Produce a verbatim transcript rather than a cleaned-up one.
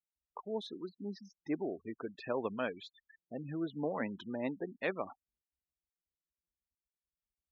Of course it was Missus Dibble who could tell the most, and who was more in demand than ever.